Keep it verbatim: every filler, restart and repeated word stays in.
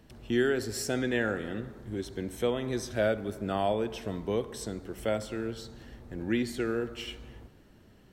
Here is a seminarian who has been filling his head with knowledge from books and professors and research